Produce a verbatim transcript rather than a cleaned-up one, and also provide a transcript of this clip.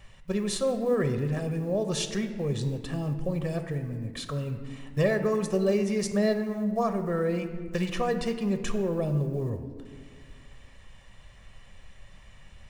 But he was so worried at having all the street boys in the town point after him and exclaim, "There goes the laziest man in Waterbury," that he tried taking a tour around the world.